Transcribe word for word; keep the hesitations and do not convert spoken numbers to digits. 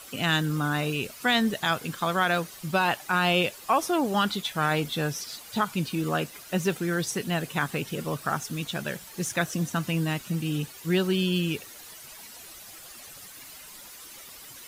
and my friends out in Colorado. But I also want to try just talking to you like as if we were sitting at a cafe table across from each other, discussing something that can be really